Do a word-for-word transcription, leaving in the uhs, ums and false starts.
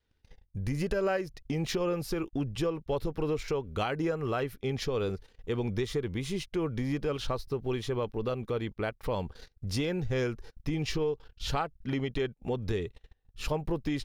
digitalized ইন্স্যুরেন্সের উজ্জ্বল পথপ্রদর্শক guardian life insurance এবং দেশের বিশিষ্ট ডিজিটাল স্বাস্থ্য পরিষেবা প্রদানকারী প্ল্যাটফর্ম জেন হেলথ তিনশো ষাট লিমিটেড মধ্যে সম্প্রতি